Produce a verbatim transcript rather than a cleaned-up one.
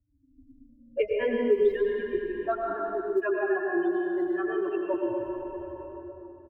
Esta distribución significa una estructura poblacional centrada en los pocos.